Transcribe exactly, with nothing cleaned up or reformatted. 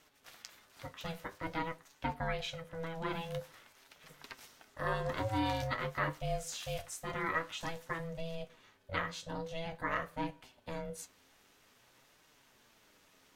It's actually for a de decoration for my wedding. Um, and then I've got these sheets that are actually from the National Geographic, and